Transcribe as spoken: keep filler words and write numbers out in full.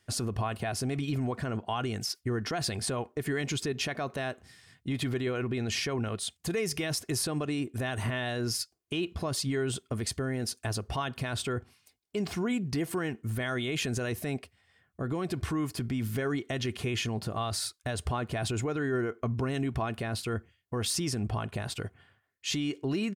of the podcast and maybe even what kind of audience you're addressing. So if you're interested, check out that YouTube video. It'll be in the show notes. Today's guest is somebody that has eight plus years of experience as a podcaster in three different variations that I think are going to prove to be very educational to us as podcasters, whether you're a brand new podcaster or a seasoned podcaster. She leads